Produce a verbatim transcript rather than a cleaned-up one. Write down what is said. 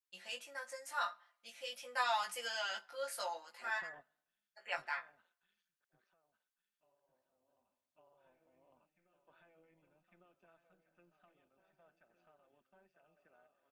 你可以听到真唱，你可以听到这个歌手他的表达。我还以为你能听到加真唱，也能听到假唱了。我突然想起来，